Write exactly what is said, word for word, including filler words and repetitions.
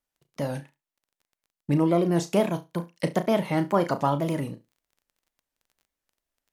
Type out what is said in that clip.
Minulle oli myös kerrottu, että perheen poika palveli rin.